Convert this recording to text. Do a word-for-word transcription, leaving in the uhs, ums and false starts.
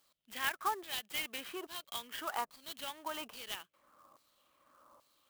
ঝাড়খণ্ড রাজ্যের বেশিরভাগ অংশ এখনো জঙ্গলে ঘেরা।